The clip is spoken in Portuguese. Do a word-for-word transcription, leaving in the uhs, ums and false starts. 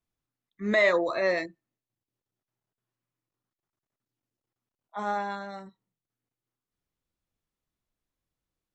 Mel, é. Ah,